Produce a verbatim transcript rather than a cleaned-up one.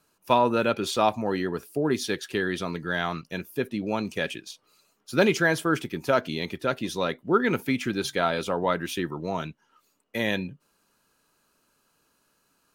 Followed that up his sophomore year with forty-six carries on the ground and fifty-one catches. So then he transfers to Kentucky, and Kentucky's like, we're going to feature this guy as our wide receiver one. And